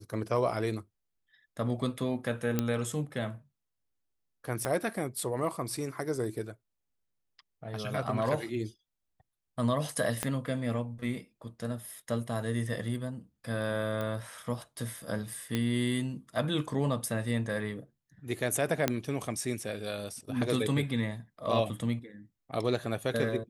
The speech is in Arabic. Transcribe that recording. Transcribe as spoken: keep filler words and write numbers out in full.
كان متروق علينا. طب وكنتوا كانت الرسوم كام؟ كان ساعتها كانت سبعمية وخمسين حاجة زي كده، عشان ايوه، احنا لا كنا انا رحت خارجين. انا رحت ألفين وكام يا ربي، كنت انا في تالتة اعدادي تقريبا ك... رحت في ألفين قبل الكورونا بسنتين تقريبا. دي كان ساعتها كان ميتين وخمسين ساعتها ب حاجة زي تلتمية كده. جنيه، اه ب اه، تلتمية جنيه. اقول لك انا فاكر دي